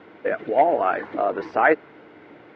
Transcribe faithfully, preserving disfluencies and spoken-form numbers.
at walleye. Uh, the size